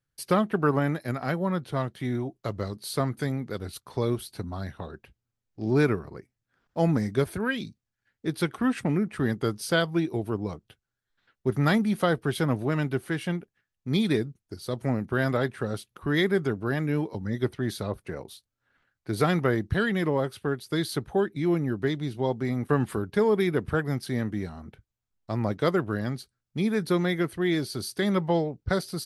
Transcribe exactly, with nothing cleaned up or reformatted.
It's Doctor Berlin, and I want to talk to you about something that is close to my heart. Literally, omega three. It's a crucial nutrient that's sadly overlooked. With ninety-five percent of women deficient, Needed, the supplement brand I trust, created their brand new omega three soft gels. Designed by perinatal experts, they support you and your baby's well-being from fertility to pregnancy and beyond. Unlike other brands, Needed's omega three is sustainable, pesticide